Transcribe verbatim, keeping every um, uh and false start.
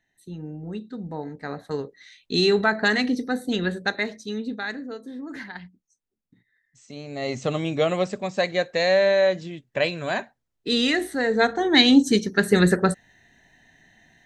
Sim, muito bom que ela falou. E o bacana é que, tipo assim, você tá pertinho de vários outros lugares. Sim, né? E se eu não me engano, você consegue ir até de trem, não é? Isso, exatamente. Tipo assim, você consegue